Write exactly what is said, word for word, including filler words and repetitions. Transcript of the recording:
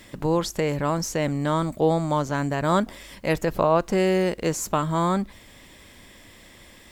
بورس، تهران، سمنان، قم، مازندران، ارتفاعات اصفهان